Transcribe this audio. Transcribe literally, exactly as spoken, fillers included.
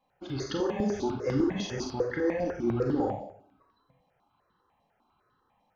Historians would enrich this portrayal even more.